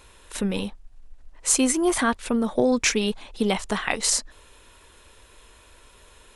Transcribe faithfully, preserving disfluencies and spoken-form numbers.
for me. Seizing his hat from the hall tree, he left the house.